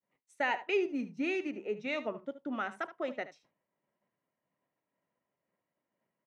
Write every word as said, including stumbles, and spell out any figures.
so a ɓeydi jeeɗiɗi e jeegom tottuma sappo e tati